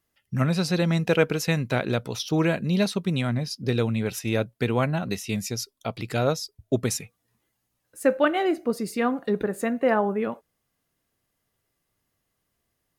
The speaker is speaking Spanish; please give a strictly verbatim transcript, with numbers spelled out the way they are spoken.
no necesariamente representa la postura ni las opiniones de la Universidad Peruana de Ciencias Aplicadas, U P C. Se pone a disposición el presente audio